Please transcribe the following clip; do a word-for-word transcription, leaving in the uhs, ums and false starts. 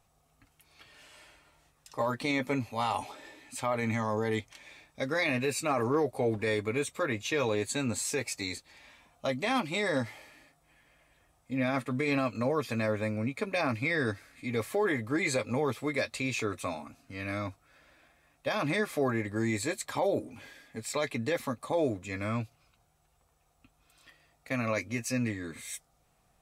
Car camping. Wow, it's hot in here already. Now, granted, it's not a real cold day, but it's pretty chilly. It's in the sixties. Like down here, you know, after being up north and everything, when you come down here, you know, forty degrees up north, we got t-shirts on, you know. Down here, forty degrees, it's cold. It's like a different cold, you know. Kind of like gets into your